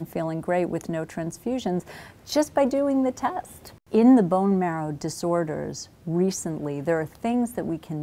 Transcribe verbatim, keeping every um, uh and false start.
feeling great with no transfusions just by doing the test. In the bone marrow disorders recently, there are things that we can